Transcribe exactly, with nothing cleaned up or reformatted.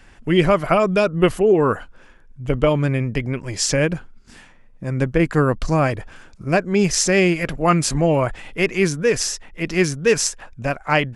"We have had that before," the bellman indignantly said. And the baker replied, "Let me say it once more. It is this, it is this, that I